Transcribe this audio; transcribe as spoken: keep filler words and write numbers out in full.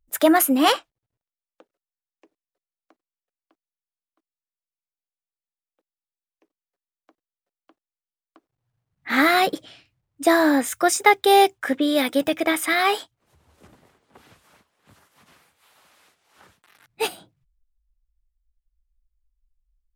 つけますね。はーい。じゃあ少しだけ首上げてください。